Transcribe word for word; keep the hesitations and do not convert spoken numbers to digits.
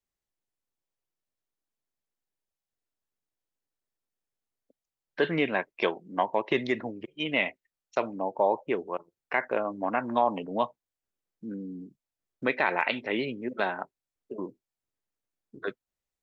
Tất nhiên là kiểu nó có thiên nhiên hùng vĩ này, xong nó có kiểu ờ, các ờ, món ăn ngon này đúng không. Ừm, mấy cả là anh thấy hình như là ừ,